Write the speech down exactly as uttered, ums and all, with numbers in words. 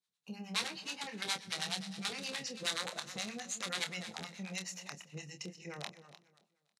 In what he had read that, many years ago, a famous Arabian alchemist had visited Europe.